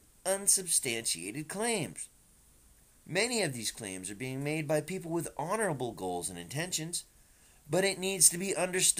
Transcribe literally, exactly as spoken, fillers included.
unsubstantiated claims. Many of these claims are being made by people with honorable goals and intentions, but it needs to be understood